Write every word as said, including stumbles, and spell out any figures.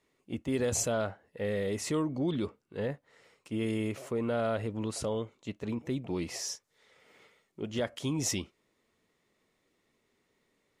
e ter essa, é, esse orgulho, né, que foi na Revolução de trinta e dois. No dia quinze